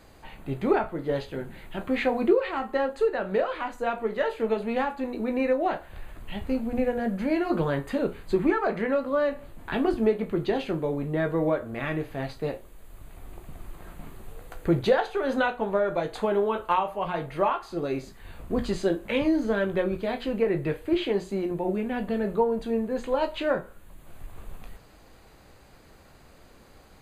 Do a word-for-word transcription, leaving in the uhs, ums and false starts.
They do have progesterone. I'm pretty sure we do have them too. The male has to have progesterone because we have to. We need a what? I think we need an adrenal gland too. So if we have adrenal gland, I must be making progesterone, but we never what manifest it. Progesterone is not converted by twenty-one alpha hydroxylase, which is an enzyme that we can actually get a deficiency in, but we're not gonna go into in this lecture.